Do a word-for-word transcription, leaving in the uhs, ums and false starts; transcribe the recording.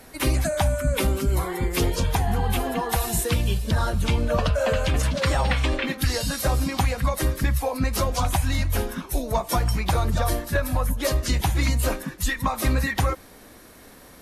The earth. No do no run, say it now do no hurt. Yo, me play the time me wake up before me go asleep. Who a fight with ganja, them must get defeat. Jit bag give me the purple.